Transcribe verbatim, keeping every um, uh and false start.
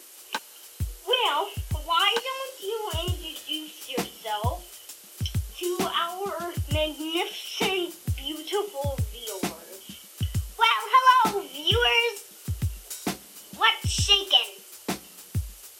Well, why don't you introduce yourself to our magnificent, beautiful viewers? Well, hello, viewers. What's shaking?